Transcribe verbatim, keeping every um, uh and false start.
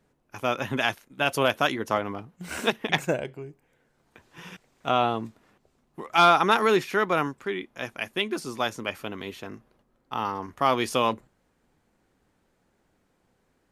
I thought that that's what I thought you were talking about. Exactly. Um, uh, I'm not really sure, but I'm pretty. I, I think this is licensed by Funimation. Um, probably so.